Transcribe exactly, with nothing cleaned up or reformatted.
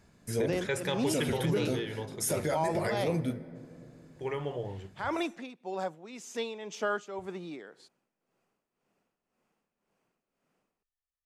C'est Then presque it impossible Ça fait combien d'envisager une de... Ça entreprise permet, all par way. exemple, de... pour le moment. Je... How many people have we seen in church over the years